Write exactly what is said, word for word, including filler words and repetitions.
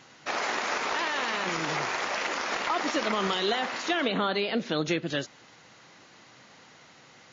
And opposite them on my left, Jeremy Hardy and Phil Jupiters.